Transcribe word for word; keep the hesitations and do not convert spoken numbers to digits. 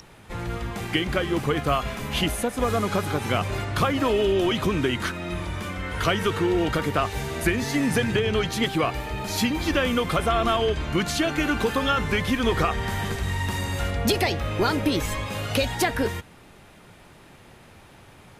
限界を超えた必殺技の数々がカイドウを追い込んでいく。海賊王をかけた全身全霊の一撃は新時代の風穴をぶち開けることができるのか。次回「ワンピース決着。